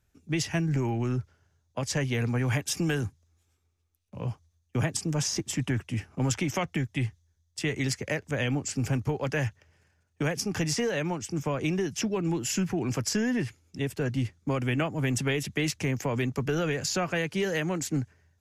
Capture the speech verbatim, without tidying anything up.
hvis han lovede at tage Hjalmar Johansen med. Og Johansen var sindssygt dygtig, og måske for dygtig til at elske alt, hvad Amundsen fandt på. Og da Johansen kritiserede Amundsen for at indlede turen mod Sydpolen for tidligt, efter at de måtte vende om og vende tilbage til basecamp for at vente på bedre vejr, så reagerede Amundsen